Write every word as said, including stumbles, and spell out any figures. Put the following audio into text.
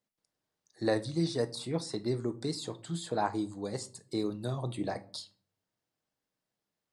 La villégiature s'est développée surtout sur la rive ouest et au nord du lac.